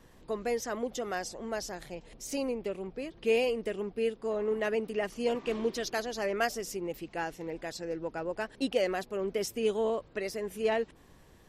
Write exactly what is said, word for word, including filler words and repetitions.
Compensa mucho más un masaje sin interrumpir que interrumpir con una ventilación que en muchos casos además es ineficaz en el caso del boca a boca y que además por un testigo presencial